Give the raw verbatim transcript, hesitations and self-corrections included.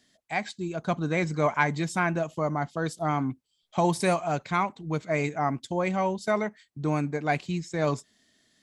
actually a couple of days ago, I just signed up for my first um wholesale account with a um toy wholesaler doing that. Like he sells